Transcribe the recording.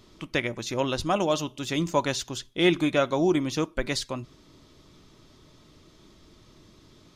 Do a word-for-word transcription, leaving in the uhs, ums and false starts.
tegevusi, olles mäluasutus ja infokeskus, eelkõige aga uurimis- ja õppekeskkond.